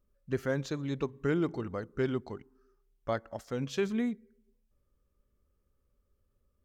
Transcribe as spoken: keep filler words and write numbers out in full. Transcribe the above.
defensively तो बिल्कुल भाई बिल्कुल, बट ऑफेंसिवली